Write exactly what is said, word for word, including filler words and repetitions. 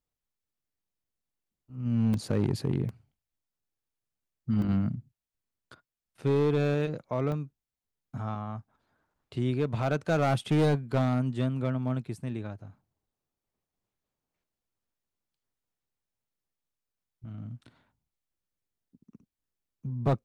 हम्म, सही है सही है। हम्म। फिर है ओलम हाँ, ठीक है। भारत का राष्ट्रीय गान जन गण मन किसने लिखा था? हम्म।